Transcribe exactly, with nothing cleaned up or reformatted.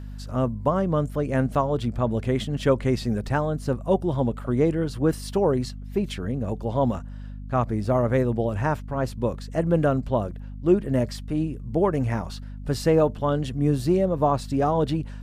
a bi-monthly anthology publication showcasing the talents of Oklahoma creators with stories featuring Oklahoma. Copies are available at Half Price Books, Edmond Unplugged, Loot and X P, Boarding House, Paseo Plunge, Museum of Osteology,